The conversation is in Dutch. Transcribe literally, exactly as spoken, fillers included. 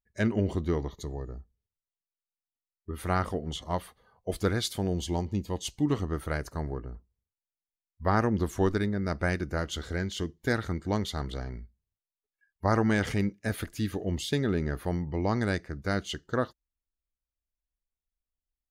en ongeduldig te worden. We vragen ons af of de rest van ons land niet wat spoediger bevrijd kan worden. Waarom de vorderingen nabij de Duitse grens zo tergend langzaam zijn. Waarom er geen effectieve omsingelingen van belangrijke Duitse krachten